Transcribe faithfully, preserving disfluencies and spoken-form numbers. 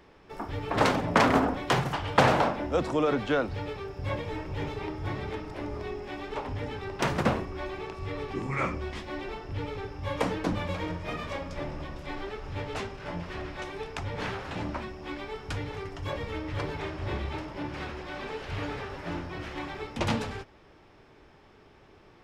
ادخلوا يا رجال. هنا